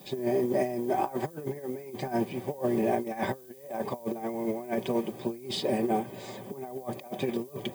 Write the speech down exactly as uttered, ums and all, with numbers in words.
And, and I've heard him here many times before. And I mean, I heard it. I called nine one one. I told the police. And uh, when I walked out there to look, the